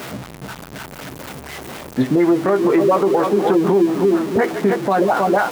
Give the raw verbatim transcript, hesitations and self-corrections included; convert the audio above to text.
This may refer to a brother or sister who practice salah